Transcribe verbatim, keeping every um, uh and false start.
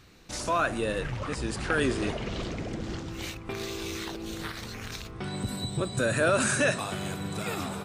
spot yet. This is crazy. What the hell?